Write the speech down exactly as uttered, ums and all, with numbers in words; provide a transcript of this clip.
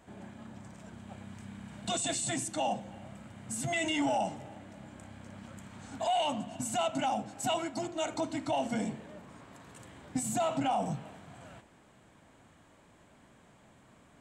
to się wszystko zmieniło. On zabrał cały głód narkotykowy. Zabrał.